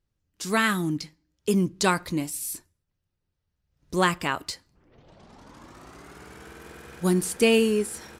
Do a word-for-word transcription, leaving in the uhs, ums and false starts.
Drowned in darkness. Blackout. Once days